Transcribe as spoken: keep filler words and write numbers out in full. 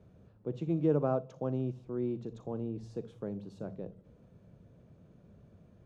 but you can get about twenty-three to twenty-six frames a second.